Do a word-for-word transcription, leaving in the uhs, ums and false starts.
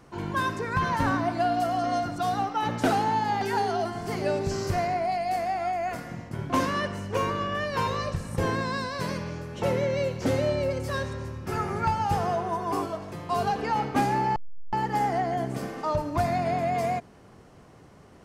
My trials, all my trials still share. That's why I say, keep Jesus the roll, all of your burdens away.